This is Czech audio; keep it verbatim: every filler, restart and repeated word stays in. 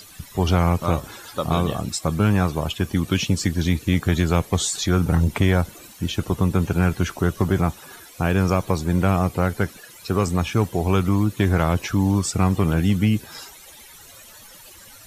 pořád a, a, stabilně. a, a stabilně a zvláště ty útočníci, kteří chtějí každý zápas střílet branky a když je potom ten trenér trošku jakoby na, na jeden zápas vyndá a tak, tak třeba z našeho pohledu těch hráčů se nám to nelíbí.